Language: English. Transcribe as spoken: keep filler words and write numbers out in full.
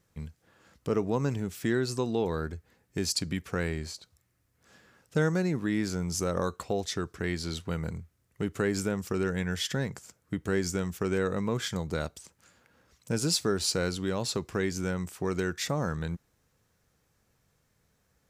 but a woman who fears the Lord is to be praised. There are many reasons that our culture praises women. We praise them for their inner strength. We praise them for their emotional depth. As this verse says, we also praise them for their charm and